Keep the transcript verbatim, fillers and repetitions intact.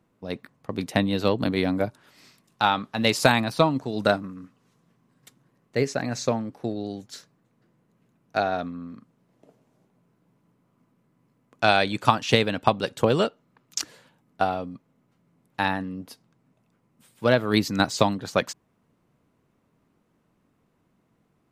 like probably ten years old, maybe younger. Um, and they sang a song called, um, they sang a song called, um, uh, You Can't Shave in a Public Toilet. Um, and for whatever reason, that song just like